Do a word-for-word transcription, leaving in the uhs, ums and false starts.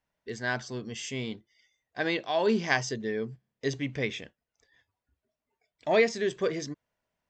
is an absolute machine. I mean, all he has to do is be patient. All he has to do is put his